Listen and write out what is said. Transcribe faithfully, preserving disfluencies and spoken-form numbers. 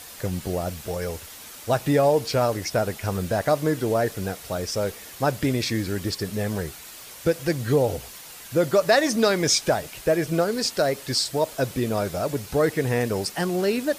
fucking blood boiled. Like the old Charlie started coming back. I've moved away from that place, so my bin issues are a distant memory. But the gall, the gall, that is no mistake. That is no mistake to swap a bin over with broken handles and leave it